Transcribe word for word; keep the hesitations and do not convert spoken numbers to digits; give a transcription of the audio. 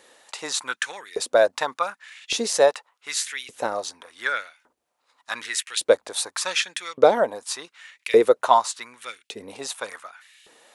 his notorious bad temper, she set his three thousand a year, and his prospective succession to a baronetcy gave a casting vote in his favour.